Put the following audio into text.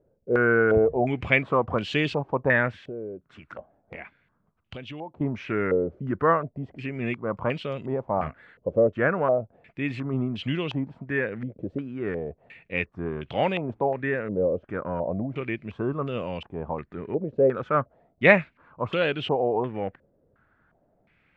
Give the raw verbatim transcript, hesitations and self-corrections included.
øh, unge prinser og prinsesser for deres øh, titler. Ja. Prins Joachims øh, fire børn, de skal simpelthen ikke være prinser mere fra, fra første januar. Det er simpelthen hendes nytårshilsen der. Vi kan se, øh, at øh, dronningen står der med og, skal, og, og nuser lidt med sedlerne og skal holde øh, åbningstale. Og så, ja, og så er det så året, hvor